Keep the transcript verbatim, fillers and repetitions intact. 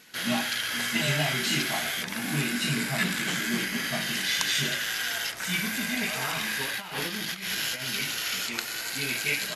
那目前按照计划，我们会尽快就是为武汉进行实施。起步至今的时候，说大楼的路基是将严守不休，因为牵扯到